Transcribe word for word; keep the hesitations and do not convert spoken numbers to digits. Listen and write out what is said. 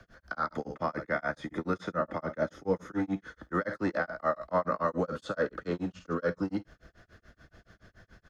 Apple Podcasts. You can listen to our podcast for free directly at our on our website page directly.